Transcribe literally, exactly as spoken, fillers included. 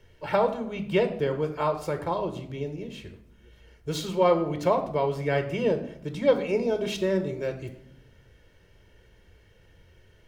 How do we get there without psychology being the issue? This is why what we talked about was the idea that do you have any understanding that if